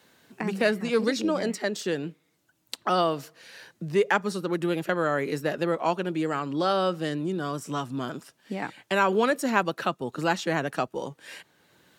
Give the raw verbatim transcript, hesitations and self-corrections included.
Because the original intention of the episodes that we're doing in February is that they were all going to be around love and, you know, it's love month. Yeah. And I wanted to have a couple, because last year I had a couple.